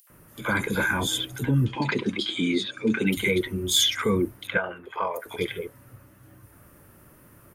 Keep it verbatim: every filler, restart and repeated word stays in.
the back of the house, the woman pocketed the keys, opened the gate, and strode down the path quickly.